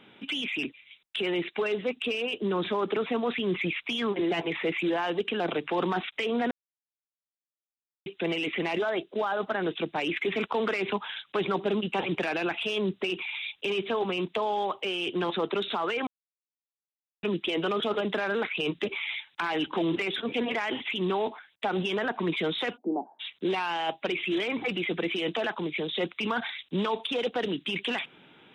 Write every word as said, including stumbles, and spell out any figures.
difícil que después de que nosotros hemos insistido en la necesidad de que las reformas tengan en el escenario adecuado para nuestro país, que es el Congreso, pues no permitan entrar a la gente. En este momento eh, nosotros sabemos permitiendo no solo entrar a la gente al Congreso en general, sino también a la Comisión Séptima. La presidenta y vicepresidenta de la Comisión Séptima no quiere permitir que la